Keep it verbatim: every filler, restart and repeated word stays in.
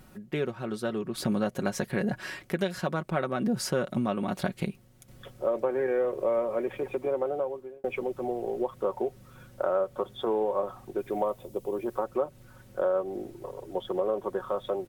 ډیرو هلو ځلو وروسته مو دا ترلاسه کړې ده که دغه خبر په اړه باندې اوس معلومات راکړئ. بله علي خلیل صاحب ډیره مننه اول د چې موږ ته مو وخت راکړو ترڅو د جومات د پروژې په اړه مسلمانانو ته خاصا